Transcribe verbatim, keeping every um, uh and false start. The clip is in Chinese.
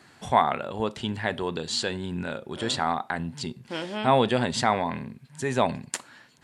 话了，或听太多的声音了，我就想要安静。嗯、然后我就很向往这种